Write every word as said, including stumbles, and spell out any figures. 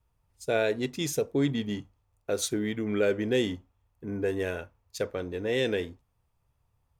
sa ƴetti sappo e ɗiɗi a sowi ɗum laabi nayi danya capanɗe nayi e nayi.